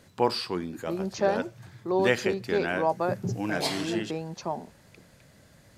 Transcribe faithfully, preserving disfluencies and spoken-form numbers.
por su incapacidad de gestionar una crisis